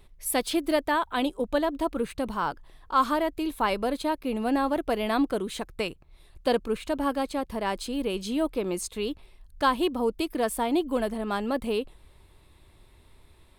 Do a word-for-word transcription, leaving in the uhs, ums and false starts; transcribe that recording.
सछिद्रता आणि उपलब्ध पृष्ठभाग आहारातील फायबरच्या किण्वनावर परिणाम करू शकते, तर पृष्ठभागाच्या थराची रेजिओकेमिस्ट्री काही भौतिक रासायनिक गुणधर्मांमध्ये